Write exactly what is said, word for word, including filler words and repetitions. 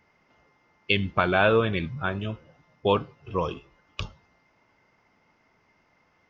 Empalado en el baño por Roy.